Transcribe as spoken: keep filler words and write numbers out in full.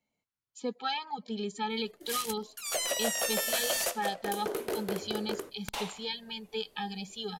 Se pueden utilizar electrodos especiales para trabajo en condiciones especialmente agresivas.